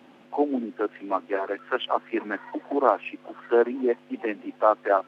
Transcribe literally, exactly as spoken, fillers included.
comunității maghiare să-și afirme cu curaj și cu tărie identitatea